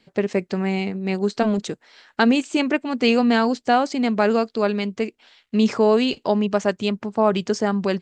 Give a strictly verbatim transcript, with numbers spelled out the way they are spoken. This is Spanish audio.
Perfecto, me, me gusta mucho. A mí siempre, como te digo, me ha gustado, sin embargo, actualmente mi hobby o mi pasatiempo favorito se han vuelto